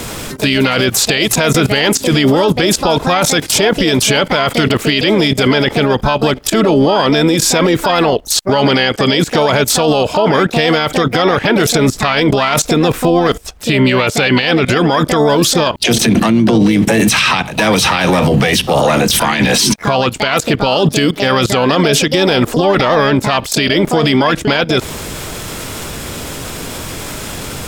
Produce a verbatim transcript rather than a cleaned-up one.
The United States has advanced to the World Baseball Classic Championship after defeating the Dominican Republic two to one in the semifinals. Roman Anthony's go-ahead solo homer came after Gunnar Henderson's tying blast in the fourth. Team U S A manager Mark DeRosa. Just an unbelievable, it's hot. That was high-level baseball at its finest. College basketball, Duke, Arizona, Michigan, and Florida earned top seeding for the March Madness.